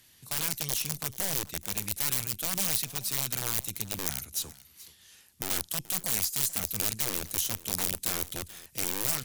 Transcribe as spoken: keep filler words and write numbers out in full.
con altri cinque punti per evitare il ritorno alle situazioni drammatiche di marzo. Ma tutto questo è stato largamente sottovalutato e